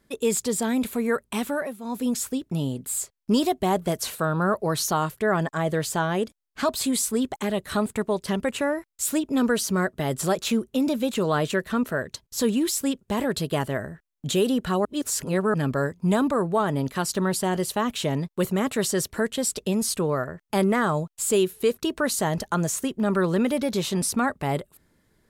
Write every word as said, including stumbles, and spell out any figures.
is designed for your ever-evolving sleep needs. Need a bed that's firmer or softer on either side? Helps you sleep at a comfortable temperature? Sleep Number Smart Beds let you individualize your comfort, so you sleep better together. J D Power beats Number number one in customer satisfaction with mattresses purchased in-store. And now, save fifty percent on the Sleep Number Limited Edition Smart Bed